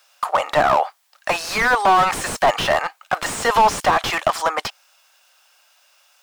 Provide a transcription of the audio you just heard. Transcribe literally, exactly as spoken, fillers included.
window, a year-long suspension of the civil statute of limitations.